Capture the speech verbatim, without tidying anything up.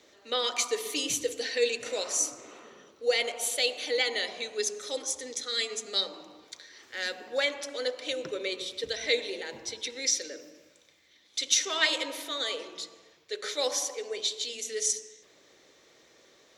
marked the Feast of the Holy Cross, when Saint Helena, who was Constantine's mum, uh, went on a pilgrimage to the Holy Land, to Jerusalem, to try and find the cross in which Jesus